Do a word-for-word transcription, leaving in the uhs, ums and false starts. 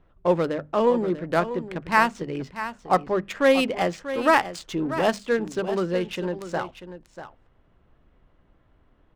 over their own over reproductive their own capacities, capacities are portrayed, are portrayed as threats as to Western civilization, civilization itself. itself.